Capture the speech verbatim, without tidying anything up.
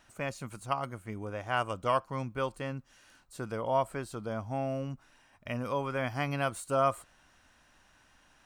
fashion photography where they have a dark room built in to their office or their home, and over there hanging up stuff.